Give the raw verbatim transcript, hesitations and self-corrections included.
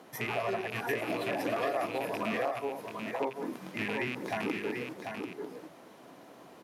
abahageze ababoneraho ibirori bitangiye